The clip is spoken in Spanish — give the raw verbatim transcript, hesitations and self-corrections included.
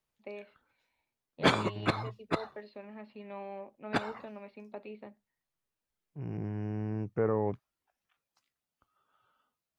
Entonces, y a mí ese tipo de personas así no, no me gustan, no me simpatizan. Mm, pero